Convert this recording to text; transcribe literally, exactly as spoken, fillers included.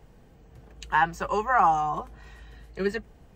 Um, so overall, it was a